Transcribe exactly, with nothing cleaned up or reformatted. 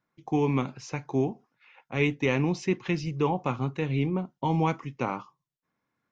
Koum Sakho a été annoncé président par intérim un mois plus tard.